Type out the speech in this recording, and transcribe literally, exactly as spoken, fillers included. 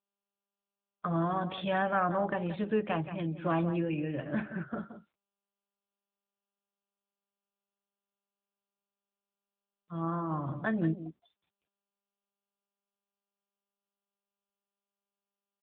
哦，天呐，那我感觉是对感情很专一的一个人。哦，那你